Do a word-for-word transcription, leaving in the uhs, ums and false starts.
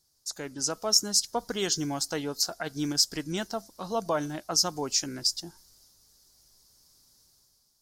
Безопасность по-прежнему остается одним из предметов глобальной озабоченности.